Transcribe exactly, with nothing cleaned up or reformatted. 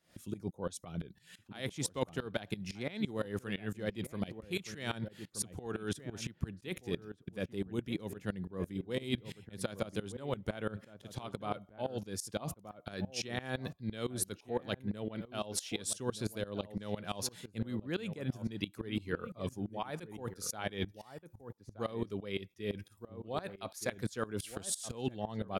legal correspondent. I actually spoke to her back in January for an interview I did for my Patreon supporters where she predicted that they would be overturning Roe v. Wade. And so I thought there was no one better to talk about all this stuff. Uh, Jan knows the court like no one else. She has sources there like no one else. And we really get into the nitty-gritty here of why the court decided Roe the way it did, what upset conservatives for so long about